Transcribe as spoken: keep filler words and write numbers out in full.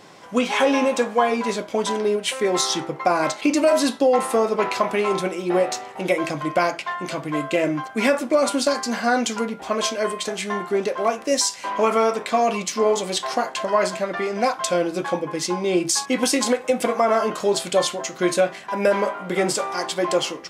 with hailing it away disappointingly, which feels super bad. He develops his board further by company into an E-wit and getting company back and company again. We have the Blasphemous Act in hand to really punish an overextension from a green deck like this. However, the card he draws off his cracked Horizon Canopy in that turn is the combo piece he needs. He proceeds to make infinite mana and calls for Dustwatch Recruiter, and then begins to activate Dustwatch